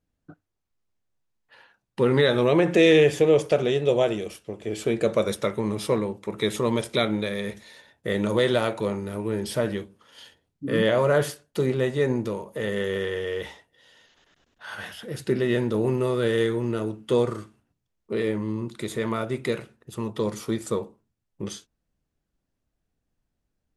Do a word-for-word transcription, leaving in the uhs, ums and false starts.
Pues mira, normalmente suelo estar leyendo varios, porque soy incapaz de estar con uno solo, porque suelo mezclar eh, eh, novela con algún ensayo. Ujú. Eh, ahora estoy leyendo, eh, a ver, estoy leyendo uno de un autor em, que se llama Dicker, que es un autor suizo. No sé.